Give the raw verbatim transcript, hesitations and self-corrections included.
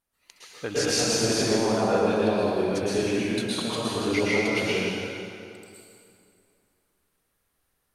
Elle Elle s'intéressait vraiment à la manière dont les bactéries luttent contre le changement.